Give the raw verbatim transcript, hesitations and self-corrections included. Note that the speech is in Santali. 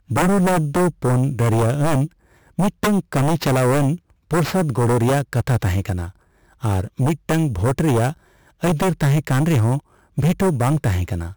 ᱵᱟᱨᱚ ᱞᱟᱠᱷ ᱫᱚ ᱯᱳᱱ ᱫᱟᱲᱮᱭᱟᱜᱼᱟᱱ ᱢᱤᱫᱴᱟᱝ ᱠᱟᱹᱢᱤ ᱪᱟᱞᱟᱣᱟᱱ ᱯᱚᱨᱥᱚᱫ ᱜᱚᱲᱚ ᱨᱮᱭᱟᱜ ᱠᱟᱛᱷᱟ ᱛᱟᱦᱮᱸ ᱠᱟᱱᱟ ᱟᱨ ᱢᱤᱫᱴᱟᱝ ᱵᱷᱳᱴ ᱨᱮᱭᱟᱜ ᱟᱹᱭᱫᱟᱹᱨ ᱛᱟᱦᱮᱸ ᱠᱟᱱ ᱨᱮᱦᱚᱸ ᱵᱷᱮᱴᱳ ᱵᱟᱝ ᱛᱟᱦᱮᱸ ᱠᱟᱱᱟ ᱾